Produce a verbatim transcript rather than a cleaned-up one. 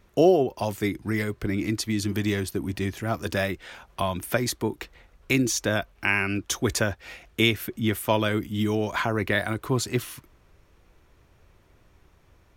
all of the reopening interviews and videos that we do throughout the day on Facebook, Insta and Twitter if you follow your Harrogate. And of course, if